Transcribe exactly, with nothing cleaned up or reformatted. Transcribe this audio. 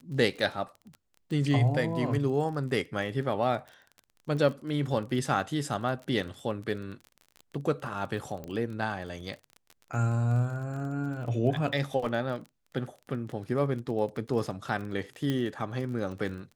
เด็กอะครับ จริอ๋งๆ แต่จริงๆไม่อรู้ว่ามันเด็กไหมที่แบบว่า มันจะมีผลปีศาจที่สามารถเปลี่ยนคนเป็นตุ๊กตาเป็นของเล่นได้อะไรเงี้ยอ่าโอ้โหพอไอ้คนนั้นอะเป็นเป็นผมคิดว่าเป็นตัวเป็นตัวสำคัญเลยที่ทำให้เมืองเป็น